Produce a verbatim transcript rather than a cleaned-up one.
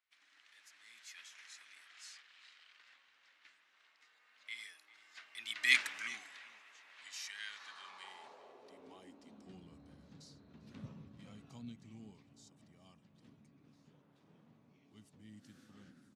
That's nature's resilience. Here, in the big blue, we share the domain, the mighty polar bears, the iconic lords of the Arctic. We've made it brave.